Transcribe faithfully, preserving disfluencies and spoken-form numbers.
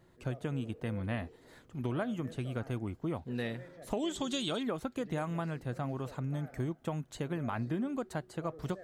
결정이기 때문에 좀 논란이 좀 제기가 되고 있고요. 네. 서울 소재 열여섯 개 대학만을 대상으로 삼는 교육 정책을 만드는 것 자체가 부적